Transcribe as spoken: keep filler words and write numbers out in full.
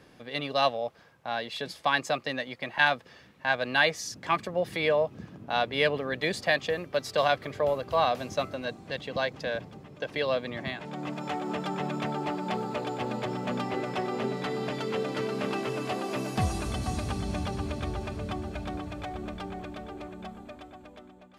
of any level. Uh, you should find something that you can have have a nice, comfortable feel, uh, be able to reduce tension, but still have control of the club, and something that, that you like to the feel of in your hand.